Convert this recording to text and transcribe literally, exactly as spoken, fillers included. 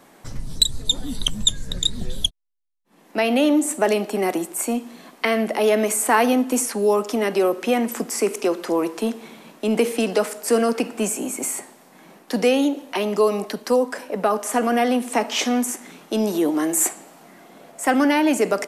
My name's Valentina Rizzi, and I am a scientist working at the European Food Safety Authority in the field of zoonotic diseases. Today, I'm going to talk about Salmonella infections in humans. Salmonella is a bacteria